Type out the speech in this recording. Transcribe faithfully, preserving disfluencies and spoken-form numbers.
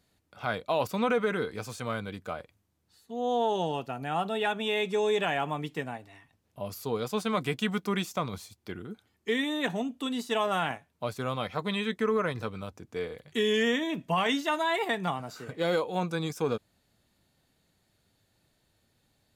はい。ああ、そのレベル、安島への理解。そうだね。あの闇営業以来あんま見てないね。あ、そう。安島激太りしたの知ってる？ええー、本当に知らない。あ、知らない。ひゃくにじゅっキロぐらいに多分なってて。ええー、倍じゃない？変な話。いやいや、本当にそうだ。